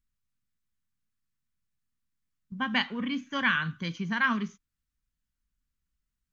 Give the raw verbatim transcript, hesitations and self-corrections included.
Vabbè, un ristorante, ci sarà un ristorante?